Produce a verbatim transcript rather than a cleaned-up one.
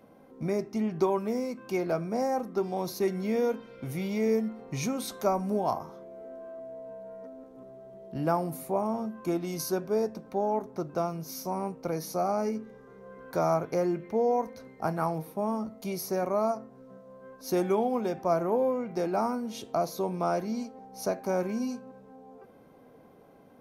Mais il donnait que la mère de mon Seigneur vienne jusqu'à moi. L'enfant qu'Élisabeth porte dans son trésor, car elle porte un enfant qui sera, selon les paroles de l'ange à son mari Zacharie,